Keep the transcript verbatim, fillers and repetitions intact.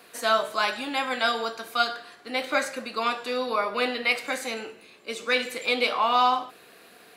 Self, like, you never know what the fuck the next person could be going through or when the next person is ready to end it all.